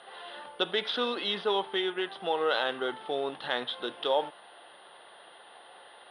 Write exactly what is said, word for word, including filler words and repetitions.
The Pixel is our favorite smaller Android phone thanks to the top